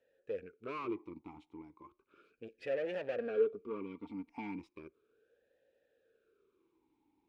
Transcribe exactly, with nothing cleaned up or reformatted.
tehnyt. Vaalit on taas tulee kohta. Niin siellä on ihan varmaan joku puolue, joka sanoo, että äänestää.